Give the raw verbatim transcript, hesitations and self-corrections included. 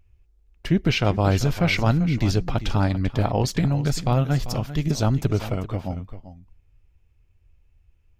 Typischerweise verschwanden diese Parteien mit der Ausdehnung des Wahlrechts auf die gesamte Bevölkerung.